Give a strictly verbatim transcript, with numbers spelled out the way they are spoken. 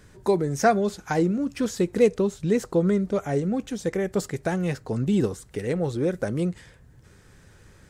Comenzamos. Hay muchos secretos, les comento, hay muchos secretos que están escondidos. Queremos ver también